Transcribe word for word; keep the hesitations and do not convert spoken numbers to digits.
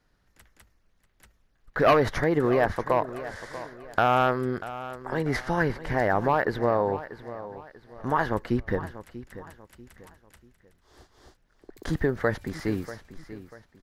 Oh, it's tradable. Yeah, I forgot. Um, I mean, he's five K. I might as well. Might as well keep him. Keep him for S P Cs.